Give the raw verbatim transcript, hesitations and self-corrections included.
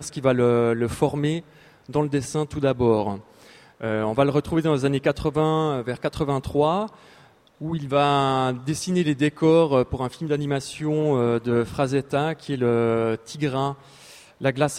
qui va le, le former dans le dessin tout d'abord. Euh, on va le retrouver dans les années quatre-vingts, vers quatre-vingt-trois, où il va dessiner les décors pour un film d'animation de Frazetta, qui est le Tigra, la glace